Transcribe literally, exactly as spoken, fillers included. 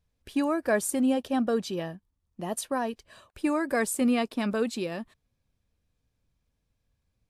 Pure Garcinia cambogia. That's right, pure Garcinia cambogia.